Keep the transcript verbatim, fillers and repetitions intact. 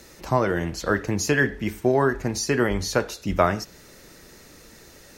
Tolerance are considered before considering such device.